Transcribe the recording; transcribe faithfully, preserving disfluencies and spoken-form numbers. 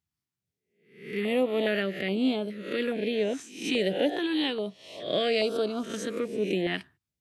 Primero por la Araucanía, después los ríos, sí, después están los lagos. Hoy ahí podríamos pasar por Frutillar.